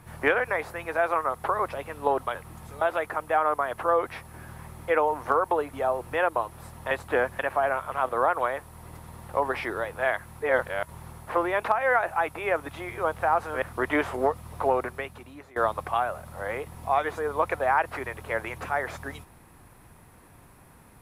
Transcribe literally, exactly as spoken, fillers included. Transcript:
The other nice thing is as on an approach, I can load my, so as I come down on my approach, it'll verbally yell minimums as to, and if I don't have the runway, overshoot right there. There. Yeah. So the entire idea of the G one thousand is reduce workload and make it easier on the pilot, right? Obviously, look at the attitude indicator, the entire screen.